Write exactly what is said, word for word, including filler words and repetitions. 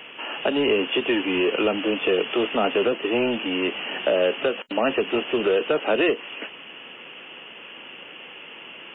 아니 지들기 람든체 도스나저다 대행기 어 망체 도스도 다 사례